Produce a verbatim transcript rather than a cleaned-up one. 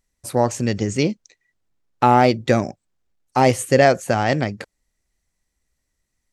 walks into Dizzy. I don't. I sit outside and I